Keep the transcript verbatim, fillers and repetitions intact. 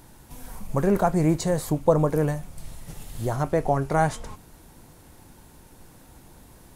Material काफ़ी rich है, super material है। यहाँ पे कॉन्ट्रास्ट